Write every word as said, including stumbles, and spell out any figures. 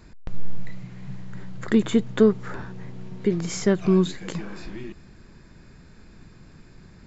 включить топ пятьдесят музыки